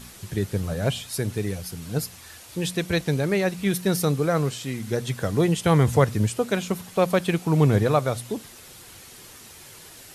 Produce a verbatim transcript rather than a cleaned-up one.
prieteni la Iași, Senteria se numesc. Sunt niște prieteni de-a mei, adică Iustin Sânduleanu și gagica lui, niște oameni foarte mișto care și-au făcut o afacere cu lumânări. El avea stup